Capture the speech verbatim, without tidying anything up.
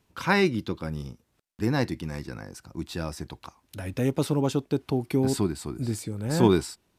会議とかに出ないといけないじゃないですか、打ち合わせとか。大体やっぱその場所って東京ですよね。そうですそうです。そうです。